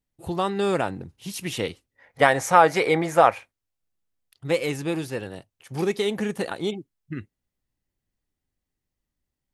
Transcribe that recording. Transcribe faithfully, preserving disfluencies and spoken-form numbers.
okuldan ne öğrendim? Hiçbir şey. Yani sadece emizar ve ezber üzerine. Buradaki en kriter... en- Hı.